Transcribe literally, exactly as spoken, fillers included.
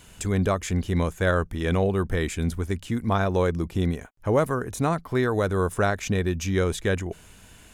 to induction chemotherapy in older patients with acute myeloid leukemia. However, it's not clear whether a fractionated G O schedule